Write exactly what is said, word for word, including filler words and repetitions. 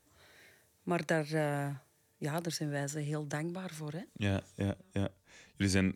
Maar daar, uh, ja, daar zijn wij ze heel dankbaar voor. Hè? Ja, ja, ja. Jullie zijn